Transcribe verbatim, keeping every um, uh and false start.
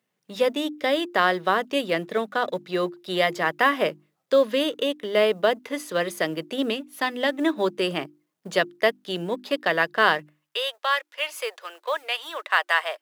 यदि कई तालवाद्य यंत्रों का उपयोग किया जाता है, तो वे एक लयबद्ध स्वर संगति में संलग्न होते हैं, जब तक कि मुख्य कलाकार एक बार फिर से धुन को नहीं उठाता है।